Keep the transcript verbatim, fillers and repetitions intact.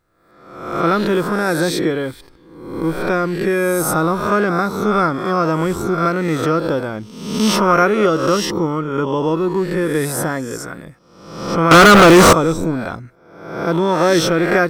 حالم تلفن ازش گرفت. گفتم که سلام خاله، من خوبم، این آدمای خوب منو نجات دادن. شماره رو یادداشت کن، به بابا بگو که بهش زنگ بزنه. شماره رو برای خاله خوندم. بعد اون آقا اشاره کرد